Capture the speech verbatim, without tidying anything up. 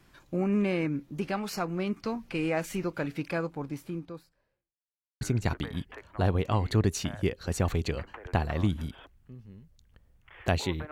un, eh, digamos, aumento que ha sido calificado por distintos 性价比来为澳洲的企业和消费者带来利益。但是